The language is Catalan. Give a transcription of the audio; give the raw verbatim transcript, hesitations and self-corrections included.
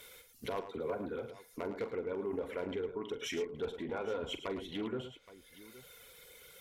D'altra banda, manca preveure una franja de protecció destinada a espais lliures